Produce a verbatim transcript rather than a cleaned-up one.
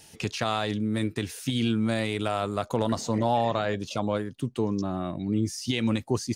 che c'ha in mente il film e la, la colonna sonora e diciamo è tutto un, un insieme, un ecosistema